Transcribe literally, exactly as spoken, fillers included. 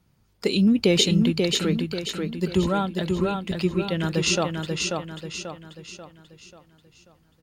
The invitation did trick the Durant the Durant to give it another shot.